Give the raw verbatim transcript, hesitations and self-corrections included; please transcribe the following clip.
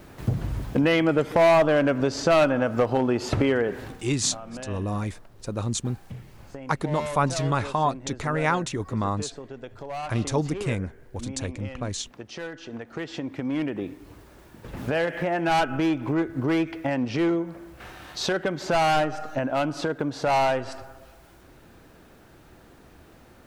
In the name of the Father, and of the Son, and of the Holy Spirit. Is Amen. Still alive, said the huntsman. I could not find it in my heart to carry out your commands. And he told the king what had taken place. The church and the Christian community. There cannot be Greek and Jew, circumcised and uncircumcised,